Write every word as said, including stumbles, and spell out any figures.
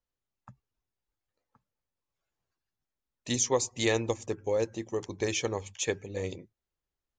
This was the end of the poetic reputation of Chapelain.